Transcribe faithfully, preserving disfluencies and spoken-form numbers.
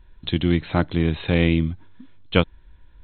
to do exactly the same, just